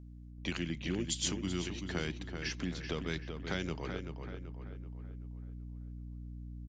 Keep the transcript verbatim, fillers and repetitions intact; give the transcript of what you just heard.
Die Religionszugehörigkeit spielte dabei keine Rolle.